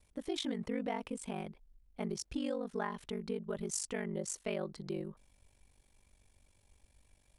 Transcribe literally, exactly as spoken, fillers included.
The fisherman threw back his head, and his peal of laughter did what his sternness failed to do.